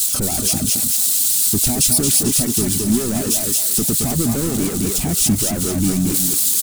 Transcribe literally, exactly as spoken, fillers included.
collapsing. The task force detectives realized that the probability of the taxi driver being